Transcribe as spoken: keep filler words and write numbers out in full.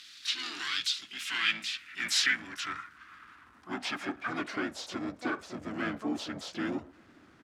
Fluoride that we find in seawater, which if it penetrates to the depth of the reinforcing steel,